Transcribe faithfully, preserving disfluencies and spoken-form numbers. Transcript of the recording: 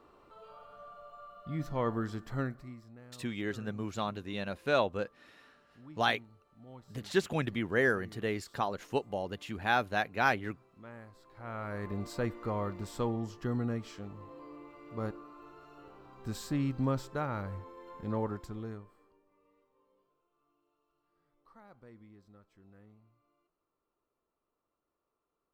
Youth harbors eternities now. Two years and then moves on to the N F L, but like it's just going to be rare in today's college football that you have that guy. You're mask, hide, and safeguard the soul's germination, but the seed must die in order to live. Crybaby is not your name.